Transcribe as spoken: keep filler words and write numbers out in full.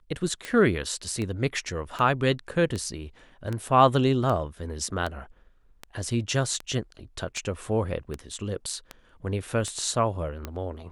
It was curious to see the mixture of high-bred courtesy and fatherly love in his manner, as he just gently touched her forehead with his lips when he first saw her in the morning.